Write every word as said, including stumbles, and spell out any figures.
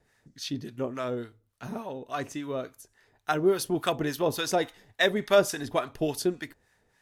she did not know how I T worked. And we were a small company as well. So it's like every person is quite important because